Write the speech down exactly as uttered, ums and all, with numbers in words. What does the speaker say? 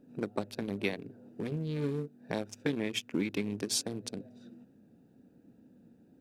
the button again when you have finished reading this sentence.